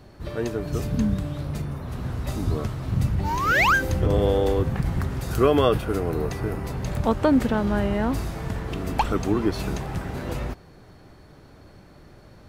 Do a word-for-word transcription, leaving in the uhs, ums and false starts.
한이상처? 응. 뭐야? 어... 드라마 촬영하러 왔어요. 어떤 드라마예요? 음, 잘 모르겠어요.